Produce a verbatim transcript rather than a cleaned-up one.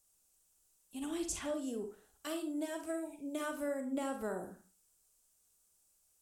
You know, I tell you, I never, never, never